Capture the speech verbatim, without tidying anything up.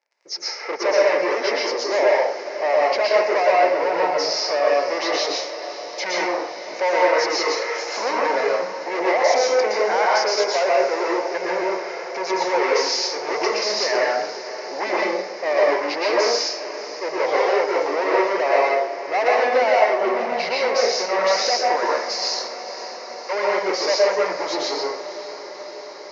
But it's about Galatians as well. Uh, chapter five of Romans, uh, verses two following, it says, through him we have also obtained access by faith into his grace, in which we stand. We uh, rejoice in the hope of the glory of God. Not only that, but we rejoice in our sufferings, knowing that the suffering produces